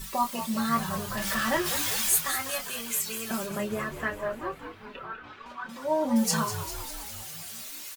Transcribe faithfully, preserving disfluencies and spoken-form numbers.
पकेटमारहरूका कारण स्थानीय टेनिस रेलहरूमा यात्रा गर्न डर हुन्छ।